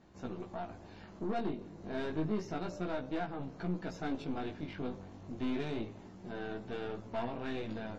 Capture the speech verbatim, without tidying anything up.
سره لپاره ولی د دې سره سره بیا هم کم کسان چې معرفي شول ډیری د باور رایې له